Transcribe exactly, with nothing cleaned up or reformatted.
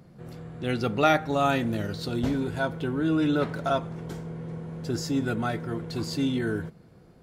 There's a black line there, so you have to really look up to see the micro, to see your